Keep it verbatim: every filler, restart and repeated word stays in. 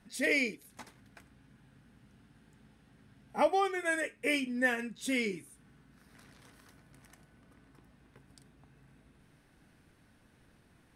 cheese. I wanted to eat none cheese.